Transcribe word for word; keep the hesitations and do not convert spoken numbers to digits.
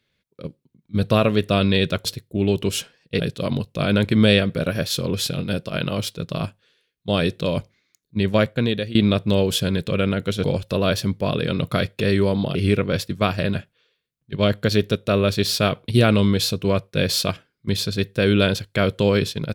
me tarvitaan niitä kulutusmaitoa, mutta ainakin meidän perheessä on ollut sellainen, että aina ostetaan maitoa. Niin vaikka niiden hinnat nousee, niin todennäköisesti kohtalaisen paljon, no kaikkea juomaa ei hirveästi vähene. Niin vaikka sitten tällaisissa hienommissa tuotteissa, missä sitten yleensä käy toisin, että